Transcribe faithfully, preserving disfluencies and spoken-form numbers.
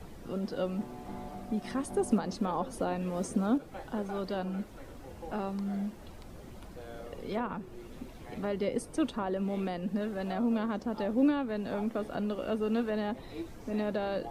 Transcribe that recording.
Und ähm, wie krass das manchmal auch sein muss, ne? Also dann, ähm, ja, weil der ist total im Moment, ne? Wenn er Hunger hat, hat er Hunger, wenn irgendwas anderes, also ne, wenn er, wenn er da